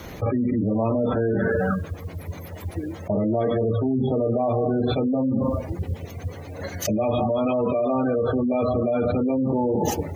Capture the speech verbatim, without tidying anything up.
की जमानत है और अल्लाह के रसूल सल्लल्लाहु अलैहि वसल्लम, अल्लाह सुब्हानहू व तआला ने रसूलुल्लाह सल्लल्लाहु अलैहि वसल्लम को